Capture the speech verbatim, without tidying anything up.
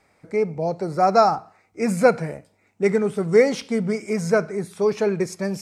कि बहुत ज़्यादा इज्जत है, लेकिन उस वेश की भी इज्जत इस सोशल डिस्टेंस